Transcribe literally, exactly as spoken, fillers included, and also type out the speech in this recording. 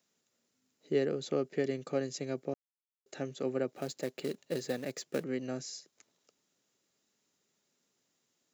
He has also appeared in court in Singapore several times over the past decade as an expert witness.